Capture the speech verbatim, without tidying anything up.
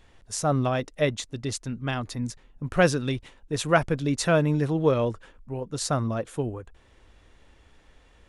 The sunlight edged the distant mountains, and presently this rapidly turning little world brought the sunlight forward.